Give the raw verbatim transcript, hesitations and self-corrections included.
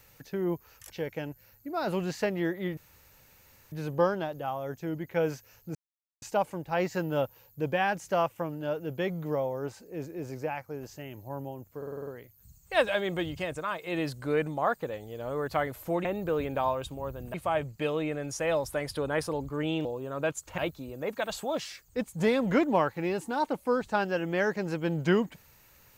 two chicken, you might as well just send your, your just burn that dollar or two, because the stuff from Tyson, the the bad stuff from the, the big growers is, is exactly the same, hormone free. Yeah, I mean, but you can't deny it is good marketing. You know, we're talking forty billion dollars more than ninety-five billion dollars in sales thanks to a nice little green, you know, that's Nike, and they've got a swoosh. It's damn good marketing. It's not the first time that Americans have been duped